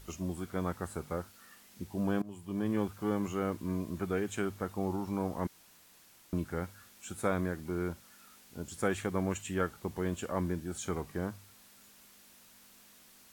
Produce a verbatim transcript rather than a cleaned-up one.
też muzykę na kasetach i ku mojemu zdumieniu odkryłem, że wydajecie taką różną ambient przy całym jakby, przy całej świadomości, jak to pojęcie ambient jest szerokie.